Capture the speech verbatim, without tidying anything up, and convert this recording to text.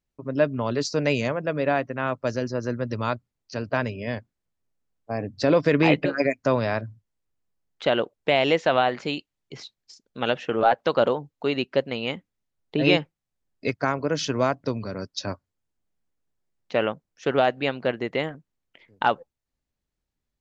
तो मतलब नॉलेज तो नहीं है, मतलब मेरा इतना पजल्स वजल में दिमाग चलता नहीं है। पर चलो फिर भी अरे तो ट्राई करता हूँ यार। चलो पहले सवाल से ही इस मतलब शुरुआत तो करो, कोई दिक्कत नहीं है। ठीक नहीं, है। एक काम करो, शुरुआत तुम करो, अच्छा। चलो शुरुआत भी हम कर देते हैं अब।